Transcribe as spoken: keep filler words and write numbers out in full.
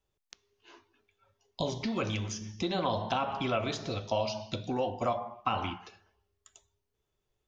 Els juvenils tenen el cap i la resta de cos de color groc pàl·lid.